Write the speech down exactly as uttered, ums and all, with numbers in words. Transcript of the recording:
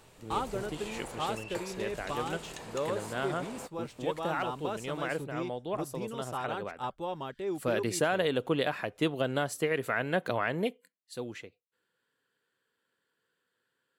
આ ગણતરી ખાસ કરીને પાંચ, દસ કે વીસ વર્ષ જેવા લાંબા સમય સુધી બુદ્ધિનો સારાંશ આપવા માટે ઉપયોગી છે. فرسالة إلى كل أحد تبغى الناس تعرف عنك أو عنك سوي شيء.